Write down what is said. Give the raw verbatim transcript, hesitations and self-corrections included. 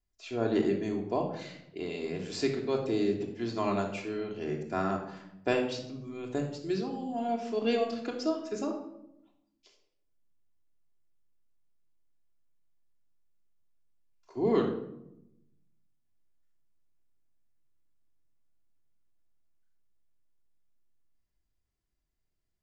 tu vas les aimer ou pas. Et je sais que toi, tu es, plus dans la nature et que tu as, une petite, euh, t'as une petite maison à la forêt ou un truc comme ça, c'est ça? Cool.